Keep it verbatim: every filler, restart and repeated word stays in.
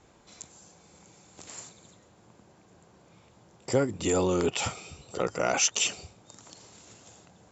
как делают какашки